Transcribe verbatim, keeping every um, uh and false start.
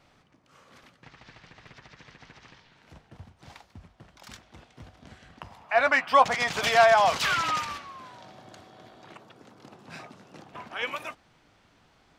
Enemy dropping into the A O. I am under...